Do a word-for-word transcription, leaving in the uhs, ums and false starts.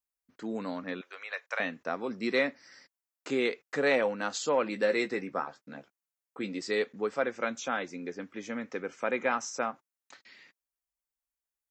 duemilaventuno, nel duemilatrenta, vuol dire che crea una solida rete di partner. Quindi se vuoi fare franchising semplicemente per fare cassa,